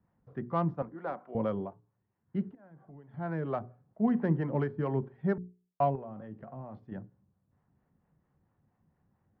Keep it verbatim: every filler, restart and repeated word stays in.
kansan yläpuolella, ikään kuin hänellä kuitenkin olisi ollut hevonen allaan eikä aasia.